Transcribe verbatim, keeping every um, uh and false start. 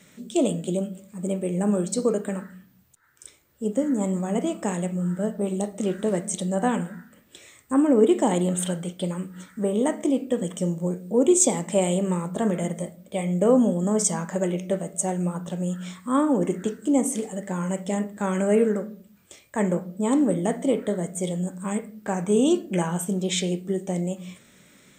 ഒരിക്കലെങ്കിലും അതിന് വെള്ളം ഒഴിച്ചു കൊടുക്കണം. ഇത് ഞാൻ വളരെ കാലം മുമ്പ് വെള്ളത്തിലിട്ട് വച്ചിരുന്നതാണ്. നമ്മൾ ഒരു കാര്യം ശ്രദ്ധിക്കണം, വെള്ളത്തിലിട്ട് വയ്ക്കുമ്പോൾ ഒരു ശാഖയായി മാത്രം ഇടരുത്. രണ്ടോ മൂന്നോ ശാഖകളിട്ട് വച്ചാൽ മാത്രമേ ആ ഒരു തിക്നെസ്സിൽ അത് കാണിക്കാൻ കാണുകയുള്ളൂ. കണ്ടോ, ഞാൻ വെള്ളത്തിലിട്ട് വച്ചിരുന്ന് ആ അതേ ഗ്ലാസിൻ്റെ ഷേപ്പിൽ തന്നെ